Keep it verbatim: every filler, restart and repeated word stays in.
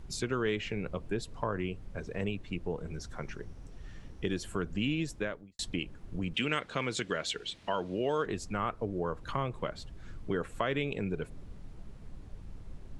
consideration of this party as any people in this country. It is for these that we speak. We do not come as aggressors. Our war is not a war of conquest. We are fighting in the defense